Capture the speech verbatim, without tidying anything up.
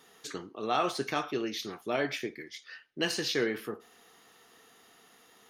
system allows the calculation of large figures necessary for